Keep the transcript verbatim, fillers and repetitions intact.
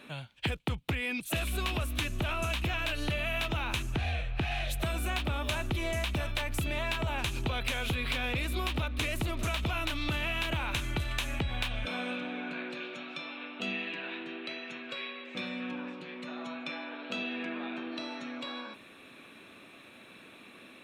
а. Эту принцессу воспитала королева. Что за повадки, это так смело. Покажи харизму под песню про Панамера.